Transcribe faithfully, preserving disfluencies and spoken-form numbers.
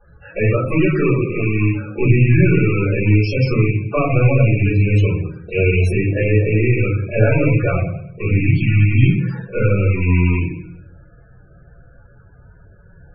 Et bah, faut dire que, euh, au début, euh, elle ne cherche pas vraiment la médiation. Euh, c'est, elle, elle, est, euh, elle a un cas, au début, qui lui dit, euh,